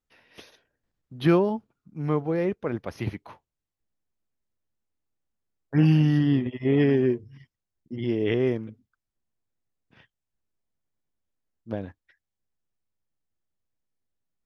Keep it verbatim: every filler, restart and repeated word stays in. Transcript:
Yo me voy a ir por el Pacífico. Y bien, bien. Bueno,